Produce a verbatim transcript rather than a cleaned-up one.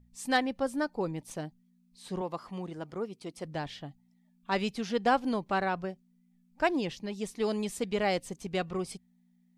с нами познакомиться», — сурово хмурила брови тетя Даша. «А ведь уже давно пора бы. Конечно, если он не собирается тебя бросить».